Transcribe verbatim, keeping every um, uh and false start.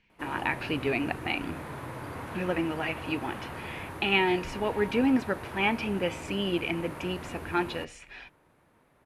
not actually doing the thing. You're living the life you want. And so what we're doing is we're planting this seed in the deep subconscious